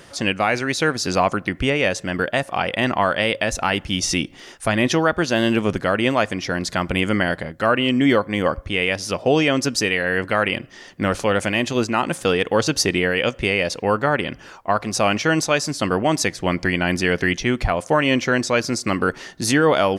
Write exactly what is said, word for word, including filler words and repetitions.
and advisory services offered through P A S member F I N R A S I P C. Financial representative of the Guardian Life Insurance Company of America. Guardian, New York, New York. P A S is a wholly owned subsidiary of Guardian. North Florida Financial is not an affiliate or subsidiary of P A S or Guardian. Arkansas Insurance License number one six one three nine zero three two. California Insurance License number zero L